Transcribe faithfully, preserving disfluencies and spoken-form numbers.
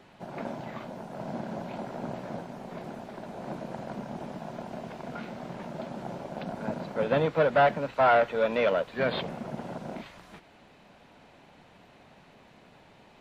That's good. Then you put it back in the fire to anneal it. Yes, sir.